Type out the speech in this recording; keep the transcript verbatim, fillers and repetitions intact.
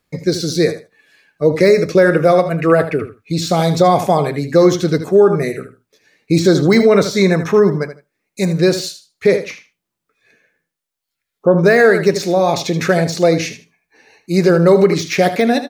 This is it. Okay, the player development director, he signs off on it. He goes to the coordinator. He says, we want to see an improvement in this pitch. From there, it gets lost in translation. Either nobody's checking it,